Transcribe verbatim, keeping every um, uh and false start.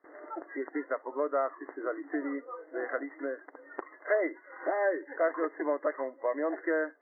Jest piękna pogoda, wszyscy zaliczyli, dojechaliśmy. Hej! Hej! Każdy otrzymał taką pamiątkę.